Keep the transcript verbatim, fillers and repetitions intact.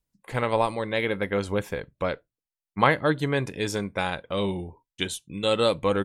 kind of a lot more negative that goes with it. But my argument isn't that, oh, just nut up, buttercup.